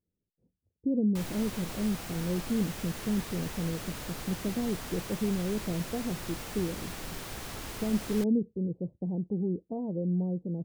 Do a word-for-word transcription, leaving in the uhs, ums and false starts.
Tiedemies Albert Einstein ei kiinnostunut kvanttimekaniikasta, mutta väitti, että siinä on jotain pahasti pielessä. Kvanttilomittumisesta hän puhui aavemaisena